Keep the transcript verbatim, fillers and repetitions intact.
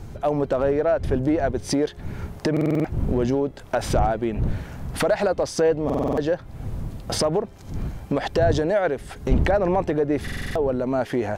أو متغيرات في البيئة بتصير تمنع وجود الثعابين. فرحلة الصيد محتاجة صبر، محتاجة نعرف إن كان المنطقة دي فيها ولا ما فيها.